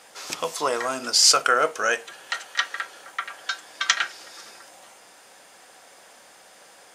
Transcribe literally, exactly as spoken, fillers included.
Hopefully I line this sucker up right.